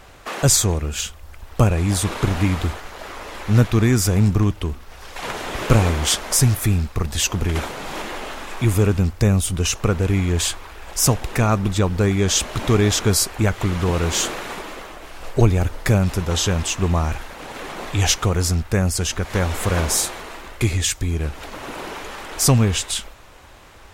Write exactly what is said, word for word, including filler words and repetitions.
Açores, paraíso perdido, natureza em bruto, praias sem fim por descobrir, e o verde intenso das pradarias, salpicado de aldeias pitorescas e acolhedoras, o olhar cante das gentes do mar e as cores intensas que a terra oferece, que respira. São estes